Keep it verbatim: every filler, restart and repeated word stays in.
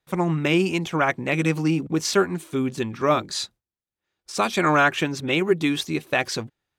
modafinil may interact negatively with certain foods and drugs. Such interactions may reduce the effects of